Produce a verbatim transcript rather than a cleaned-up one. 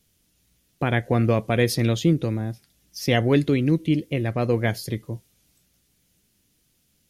Para cuando aparecen los síntomas, se ha vuelto inútil el lavado gástrico.